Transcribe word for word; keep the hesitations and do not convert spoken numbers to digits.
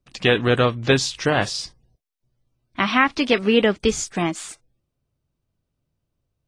to get rid of this dress. I have to get rid of this dress.